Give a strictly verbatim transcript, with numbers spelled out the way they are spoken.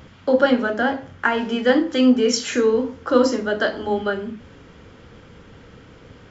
open inverted I didn't think this through close inverted moment